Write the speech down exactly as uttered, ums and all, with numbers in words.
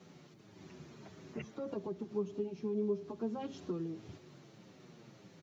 Ты что такой тупой, что ничего не можешь показать, что ли?